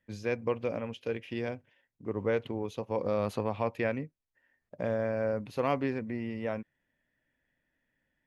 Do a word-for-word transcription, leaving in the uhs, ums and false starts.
بالذات برضو انا مشترك فيها، جروبات وصفحات يعني. آه، بصراحة بي بي- يعني